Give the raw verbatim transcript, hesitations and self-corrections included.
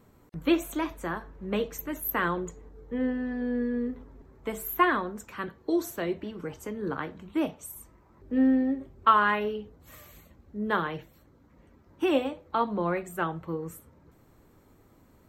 This letter makes the sound mm. The sound can also be written like this. N, I, f, knife. Here are more examples.